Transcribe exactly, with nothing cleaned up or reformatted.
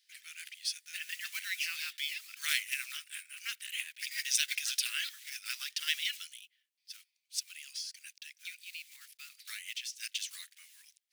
about after you said that. And then you're wondering how happy am I? Right, and I'm not I'm not that happy. Is that because of time? Or I like time and money. So somebody else is going to have to take that. You, you need more of both. Right, it just, that just rocked my world.